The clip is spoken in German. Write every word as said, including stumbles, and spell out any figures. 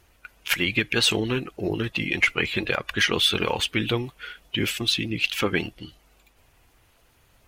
Pflegepersonen ohne die entsprechende abgeschlossene Ausbildung dürfen sie nicht verwenden.